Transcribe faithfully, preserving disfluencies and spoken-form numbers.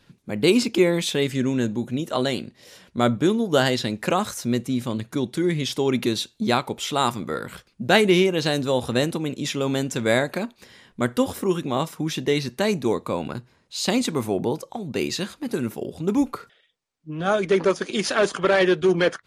Maar deze keer schreef Jeroen het boek niet alleen, maar bundelde hij zijn kracht met die van de cultuurhistoricus Jacob Slavenburg. Beide heren zijn het wel gewend om in isolement te werken, maar toch vroeg ik me af hoe ze deze tijd doorkomen. Zijn ze bijvoorbeeld al bezig met hun volgende boek? Nou, ik denk dat ik iets uitgebreider doe met